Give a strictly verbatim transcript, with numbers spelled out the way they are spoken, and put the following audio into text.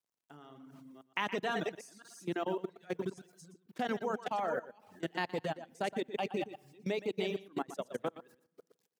um, academics. You know, I was kind of worked hard in academics. I could I could make a name for myself there, but